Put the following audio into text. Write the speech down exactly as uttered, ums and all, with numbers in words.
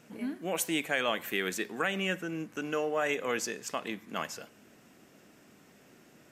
Yeah. What's the U K like for you? Is it rainier than, than Norway, or is it slightly nicer?